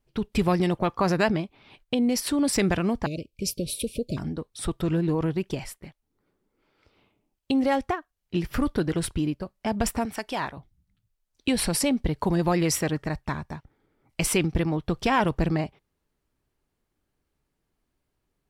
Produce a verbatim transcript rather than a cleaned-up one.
Tutti vogliono qualcosa da me e nessuno sembra notare che sto soffocando sotto le loro richieste. In realtà, il frutto dello spirito è abbastanza chiaro. Io so sempre come voglio essere trattata. È sempre molto chiaro per me